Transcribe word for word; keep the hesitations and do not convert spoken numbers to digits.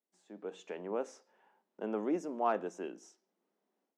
super strenuous. And the reason why this is,